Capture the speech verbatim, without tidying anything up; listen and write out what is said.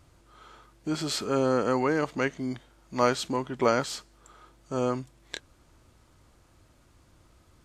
This is a, a way of making nice smoky glass. Um,